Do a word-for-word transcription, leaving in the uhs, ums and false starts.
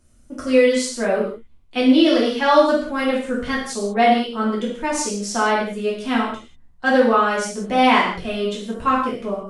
cleared his throat, and Neely held the point of her pencil ready on the depressing side of the account, otherwise the bad page of the pocketbook.